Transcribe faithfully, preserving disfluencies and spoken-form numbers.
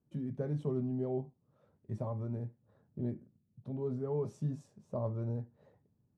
Tu es allé sur le numéro et ça revenait. Et mais ton doigt zéro, six, ça revenait.